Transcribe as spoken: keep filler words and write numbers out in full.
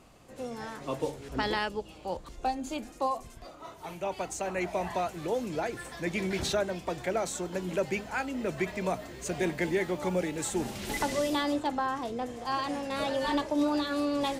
Opo. Palabok po. Pansit po. Ang dapat sana'y pampa long life, naging mitsa ng pagkalaso ng labing anim na biktima sa Del Gallego, Camarines Sur. Pag uwi namin sa bahay, nag, uh, ano na, yung anak ko muna ang nag,